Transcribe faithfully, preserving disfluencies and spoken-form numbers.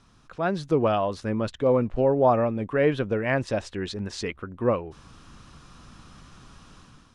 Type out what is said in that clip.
cleanse the wells, they must go and pour water on the graves of their ancestors in the sacred grove.